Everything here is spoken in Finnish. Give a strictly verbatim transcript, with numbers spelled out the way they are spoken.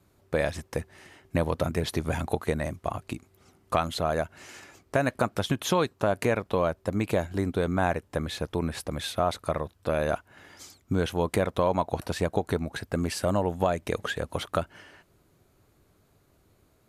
ja sitten neuvotaan tietysti vähän kokeneempaakin kansaa. Ja tänne kannattaisi nyt soittaa ja kertoa, että mikä lintujen määrittämisessä ja tunnistamisessa askarruttaa, ja myös voi kertoa omakohtaisia kokemuksia, että missä on ollut vaikeuksia, koska